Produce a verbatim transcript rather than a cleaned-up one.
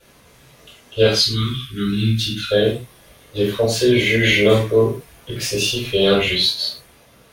Hier soir, Le Monde titrait: Les Français jugent l'impôt excessif et injuste.